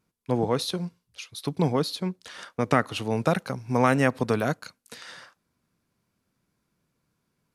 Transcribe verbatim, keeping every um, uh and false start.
нову гостю, нашу наступну гостю. Вона також волонтерка Меланія Подоляк.